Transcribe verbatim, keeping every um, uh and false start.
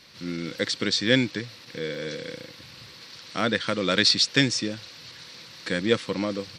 El expresidente eh, ha dejado la resistencia que había formado